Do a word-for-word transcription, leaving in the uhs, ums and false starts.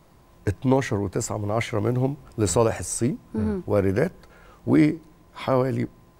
اتناشر وتسعة من عشرة منهم لصالح الصين واردات، وحوالي